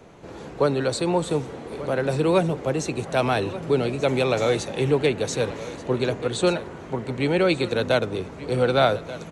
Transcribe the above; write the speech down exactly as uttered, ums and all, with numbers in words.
Cuando lo hacemos en, para las drogas nos parece que está mal. Bueno, hay que cambiar la cabeza, es lo que hay que hacer. Porque las personas, porque primero hay que tratar de, es verdad,